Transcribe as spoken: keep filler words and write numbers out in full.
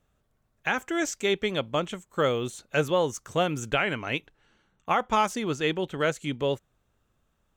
After escaping a bunch of crows, as well as Clem's dynamite, our posse was able to rescue both